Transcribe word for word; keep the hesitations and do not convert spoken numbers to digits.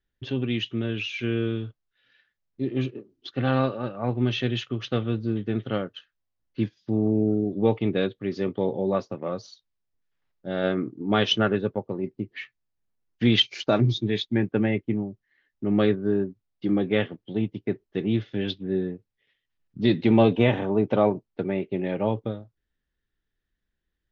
sobre isto, mas eh, eu- eu- se calhar há, há algumas séries que eu gostava de, de entrar, tipo Walking Dead, por exemplo, ou, ou Last of Us, eh, mais cenários apocalípticos, visto estarmos neste momento também aqui no, no meio de, de uma guerra política, de tarifas, de, de, de uma guerra literal também aqui na Europa.